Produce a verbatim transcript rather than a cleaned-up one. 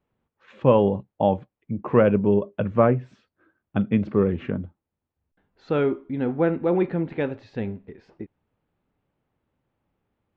full of incredible advice and inspiration. So, you know, when when we come together to sing, it's, it's